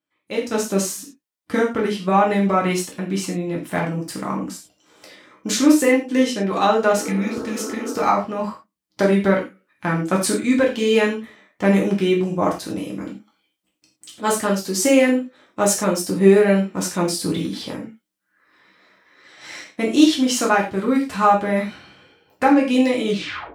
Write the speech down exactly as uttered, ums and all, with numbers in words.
etwas, das körperlich wahrnehmbar ist, ein bisschen in Entfernung zur Angst. Und schlussendlich, wenn du all das gelöst hast, kannst du auch noch darüber, ähm, dazu übergehen, deine Umgebung wahrzunehmen. Was kannst du sehen? Was kannst du hören? Was kannst du riechen? Wenn ich mich soweit beruhigt habe, dann beginne ich